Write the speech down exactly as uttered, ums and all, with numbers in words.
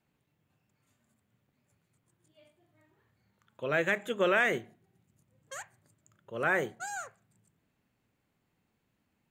কলাই খাচ্ছ? কলাই কলাই